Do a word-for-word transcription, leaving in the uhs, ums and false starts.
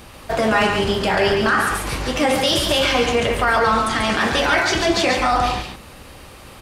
The My Beauty Diary masks because they stay hydrated for a long time and they are cheap and cheerful.